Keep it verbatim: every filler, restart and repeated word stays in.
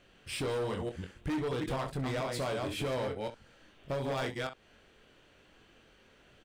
show and people that talk to me outside the show of like,